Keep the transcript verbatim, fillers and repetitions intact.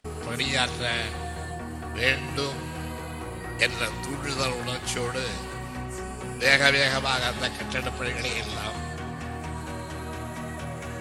பணியாற்ற வேண்டும் என்ற தூண்டுதல் உணர்ச்சியோடு வேக வேகமாக அந்த கட்டடப் பணிகளை எல்லாம்